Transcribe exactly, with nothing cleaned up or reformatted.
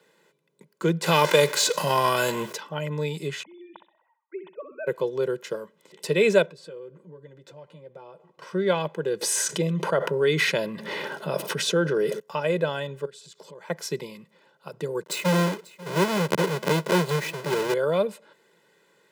Good topics on timely issues, medical literature. Today's episode, we're going to be talking about preoperative skin preparation uh, for surgery, iodine versus chlorhexidine. Uh, there were two, two papers you should be aware of.